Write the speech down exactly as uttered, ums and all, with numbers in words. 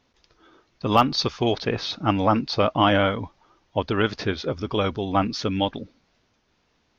The Lancer Fortis and Lancer I O are derivatives of the global Lancer model.